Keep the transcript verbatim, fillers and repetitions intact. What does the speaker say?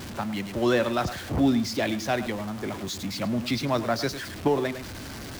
también poderlas judicializar y llevar ante la justicia. Muchísimas gracias por la